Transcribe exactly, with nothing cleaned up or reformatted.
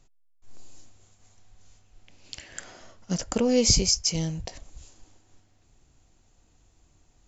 открой ассистент